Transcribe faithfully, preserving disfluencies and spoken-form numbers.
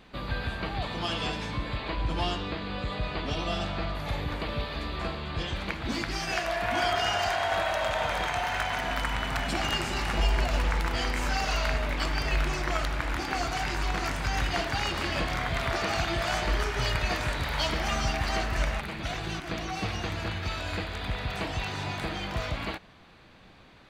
Come on, guys. Come on. Hold on. We did it! We did it! twenty-six people inside of Mini Cooper. Come on, ladies, over the standing ovation. Come on, you guys, you witness a world record. Let's give it a round of applause.